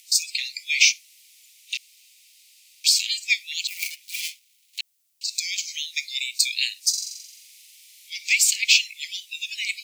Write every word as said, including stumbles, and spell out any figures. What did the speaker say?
Self-calculation. Precisely what to do it from beginning to end. With this action, you will eliminate